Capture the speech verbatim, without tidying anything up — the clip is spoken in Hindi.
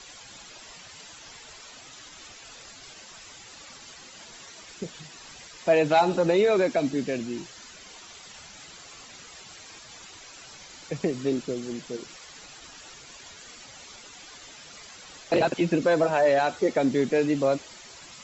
परेशान तो नहीं हो गए कंप्यूटर जी? बिल्कुल बिल्कुल। अरे आप तीस रुपए बढ़ाए आपके कंप्यूटर जी बहुत